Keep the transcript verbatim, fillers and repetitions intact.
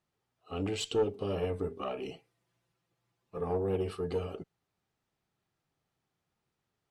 understood by everybody, but already forgotten.